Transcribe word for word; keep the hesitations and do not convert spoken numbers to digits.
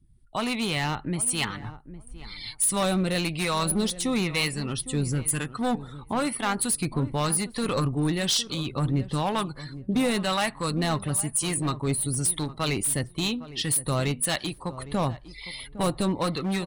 Olivia Messiaen. Svojom religioznošću i vezanošću za crkvu, ovaj francuski kompozitor, orguljaš i ornitolog bio je daleko od neoklasicizma koji su zastupali Satie, Šestorica i Cocteau, potom od